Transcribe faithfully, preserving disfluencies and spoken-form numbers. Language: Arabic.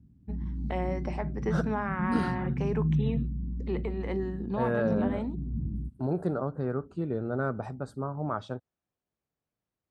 آآ تحب تسمع كايروكي ال ال النوع ده من آه الأغاني؟ ممكن اه كايروكي، لان انا بحب اسمعهم عشان